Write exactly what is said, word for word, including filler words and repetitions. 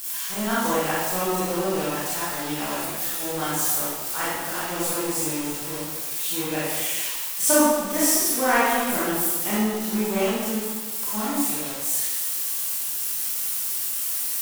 I know, like I throw the window and attack her, you know, like four months, so I, I don't know what he's doing with you, but so this is where I came from, and we ran through cornfields.